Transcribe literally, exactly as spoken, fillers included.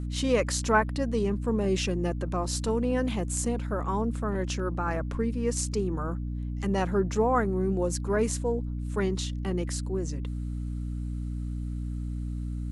She extracted the information that the Bostonian had sent her own furniture by a previous steamer and that her drawing room was graceful, French, and exquisite.